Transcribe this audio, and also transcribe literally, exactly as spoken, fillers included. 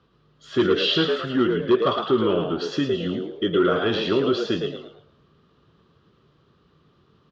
C'est le chef-lieu du département de Sédhiou et de la région de Sédhiou.